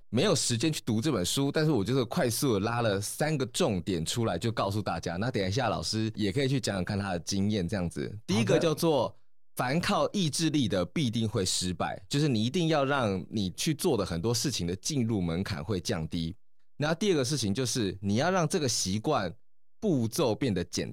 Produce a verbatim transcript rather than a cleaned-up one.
没有时间去读这本书，但是我就是快速的拉了三个重点出来，就告诉大家。那等一下老师也可以去讲讲看他的经验，这样子。第一个叫做凡靠意志力的必定会失败，就是你一定要让你去做的很多事情的进入门槛会降低。那第二个事情就是你要让这个习惯步骤变得简